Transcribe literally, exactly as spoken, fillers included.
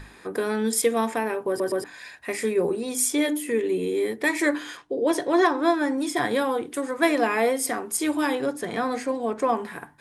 跟西方发达国家还是有一些距离。但是我我想我想问问，你想要就是未来想计划一个怎样的生活状态？